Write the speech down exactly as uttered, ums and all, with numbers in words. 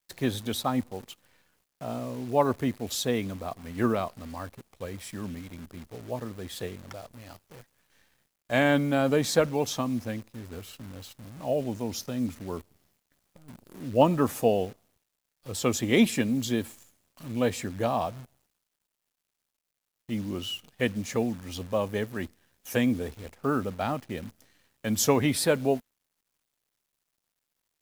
his disciples, uh, what are people saying about me? You're out in the marketplace, you're meeting people. What are they saying about me out there? And uh, they said, well, some think you this and this. And all of those things were wonderful associations, if unless you're God. He was head and shoulders above everything they had heard about him. And so he said, well,